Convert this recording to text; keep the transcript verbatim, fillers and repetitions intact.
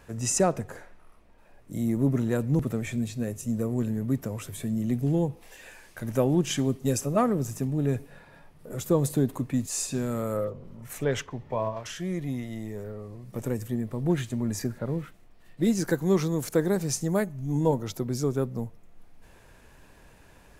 десяток, и выбрали одну, потом еще начинаете недовольными быть, потому что все не легло. Когда лучше вот не останавливаться, тем более, что вам стоит купить э, флешку пошире и э, потратить время побольше, тем более свет хороший. Видите, как нужно фотографии снимать много, чтобы сделать одну.